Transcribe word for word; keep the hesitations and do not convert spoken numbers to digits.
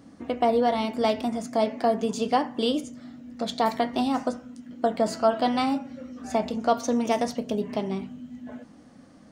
पे पहली बार आए तो लाइक एंड सब्सक्राइब कर दीजिएगा प्लीज़। तो स्टार्ट करते हैं। आपको ऊपर का स्क्रॉल करना है, सेटिंग का ऑप्शन मिल जाता है, उस पर क्लिक करना है।